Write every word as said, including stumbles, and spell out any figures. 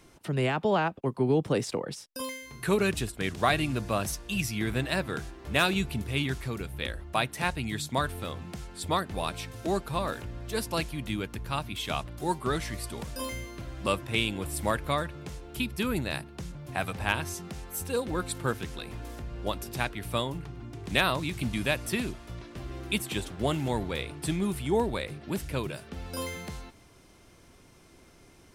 from the Apple app or Google Play stores. Coda just made riding the bus easier than ever. Now you can pay your Coda fare by tapping your smartphone, smartwatch, or card, just like you do at the coffee shop or grocery store. Love paying with Smart Card? Keep doing that. Have a pass? Still works perfectly. Want to tap your phone? Now you can do that too. It's just one more way to move your way with Coda.